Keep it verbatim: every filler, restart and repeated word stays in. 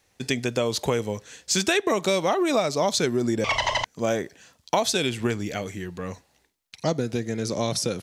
to think that that was Quavo. Since they broke up, I realized Offset really that like Offset is really out here, bro. I've been thinking it's Offset